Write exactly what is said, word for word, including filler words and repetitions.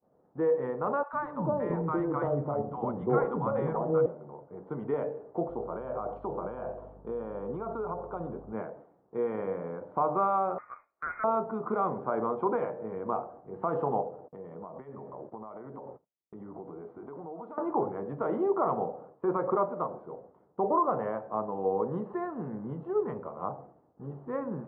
で、えー、ななかいの制裁回避罪とにかいのマネーロンダリングの罪で告訴され、あ起訴され、えー、にがつはつかにですね、えー、サザーククラウン裁判所で、えーまあ、最初の、えーまあ、弁論が行われるということです。で、このオブシャンニコフね、実は イーユー からも制裁食らってたんですよ。ところがね、あのにせんにじゅうねんかな、にせん